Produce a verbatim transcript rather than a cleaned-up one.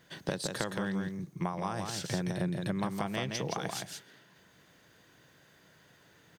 that's, that's covering, covering my life and, and, and, and my, my financial life. life.